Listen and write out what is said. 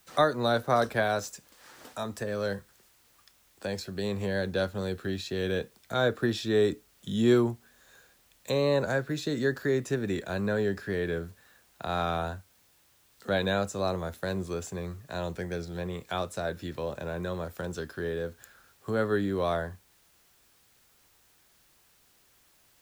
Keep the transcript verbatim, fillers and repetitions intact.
Art and Life Podcast. I'm Taylor. Thanks for being here. I definitely appreciate it. I appreciate you, and I appreciate your creativity. I know you're creative. Uh, right now, it's a lot of my friends listening. I don't think there's many outside people, and I know my friends are creative. Whoever you are,